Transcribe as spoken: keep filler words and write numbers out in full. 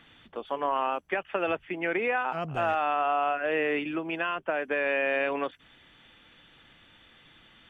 Sono a Piazza della Signoria, uh, è illuminata ed è uno